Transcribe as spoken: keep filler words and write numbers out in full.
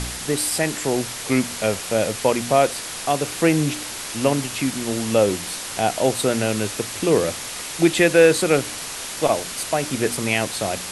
This central group of, uh, of body parts are the fringed longitudinal lobes, uh, also known as the pleura, which are the sort of, well, spiky bits on the outside.